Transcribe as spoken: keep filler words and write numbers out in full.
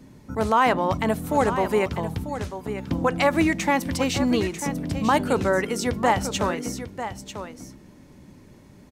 reliable, and affordable vehicle. And affordable vehicle. Whatever your transportation Whatever needs, your transportation Microbird needs, is your best Microbird choice. Is your best choice.